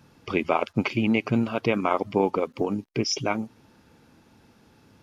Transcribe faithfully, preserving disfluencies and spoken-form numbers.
Privaten Kliniken hat der Marburger Bund bislang